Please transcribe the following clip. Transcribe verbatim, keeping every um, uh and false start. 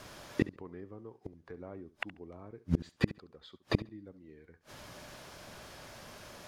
Imponevano un telaio tubolare vestito da sottili lamiere.